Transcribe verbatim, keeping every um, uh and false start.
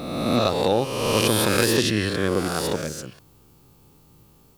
A to, o čom som presvedčený, že treba robiť sto percent.